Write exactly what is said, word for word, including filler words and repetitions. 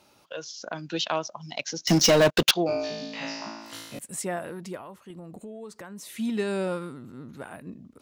ist ähm, durchaus auch eine existenzielle Bedrohung. Jetzt ist ja die Aufregung groß, ganz viele